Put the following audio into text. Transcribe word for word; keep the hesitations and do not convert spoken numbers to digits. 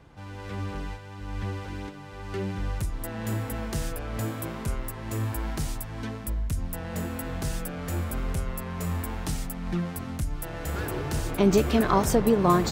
And it can also be launched